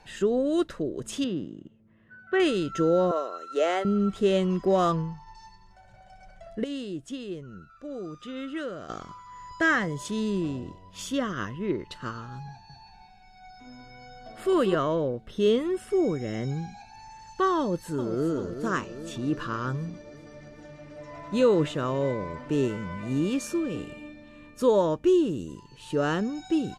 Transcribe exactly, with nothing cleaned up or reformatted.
属土气，未着炎天光。历尽不知热，但惜夏日长。复有贫妇人，抱子在其旁。右手秉一岁，左臂悬臂